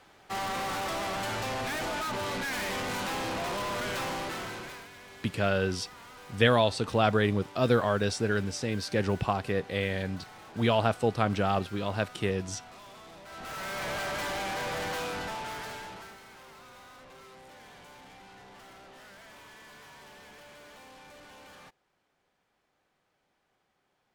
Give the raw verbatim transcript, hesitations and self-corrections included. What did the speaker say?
Because they're also collaborating with other artists that are in the same schedule pocket, and we all have full-time jobs, we all have kids.